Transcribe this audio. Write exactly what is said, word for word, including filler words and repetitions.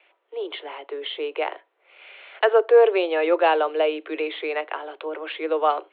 Nincs lehetősége. Ez a törvény a jogállam leépülésének állatorvosi lova.